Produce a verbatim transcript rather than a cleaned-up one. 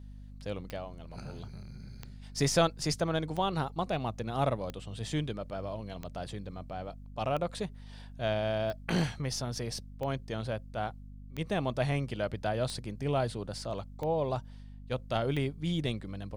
Se ei ollut mikään ongelma mulla. Mm. Siis se on siis tämmönen niinku vanha matemaattinen arvoitus on siis syntymäpäiväongelma tai syntymäpäiväparadoksi, öö, missä on siis pointti on se, että miten monta henkilöä pitää jossakin tilaisuudessa olla koolla, jotta yli viisikymmentä